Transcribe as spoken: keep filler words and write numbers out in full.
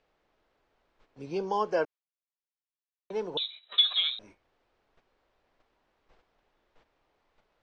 میگیم ما در نمی